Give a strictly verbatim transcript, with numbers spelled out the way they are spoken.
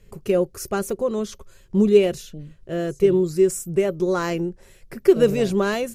que é o que se passa connosco. Mulheres, sim, uh, sim. temos esse deadline que cada é vez mais